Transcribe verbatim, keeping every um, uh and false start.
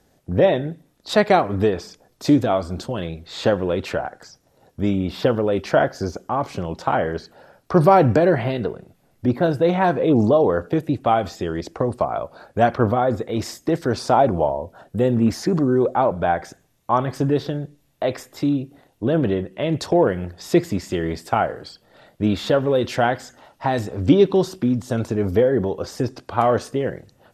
Then check out this two thousand twenty Chevrolet Trax. The Chevrolet Trax's optional tires provide better handling because they have a lower fifty-five series profile that provides a stiffer sidewall than the Subaru Outback's Onyx Edition, X T, Limited, and Touring sixty series tires. The Chevrolet Trax has vehicle speed-sensitive variable assist power steering,